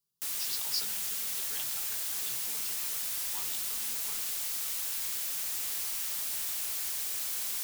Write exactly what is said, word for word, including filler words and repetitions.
She's also known for being the granddaughter of influential poet Juan Antonio Ortega.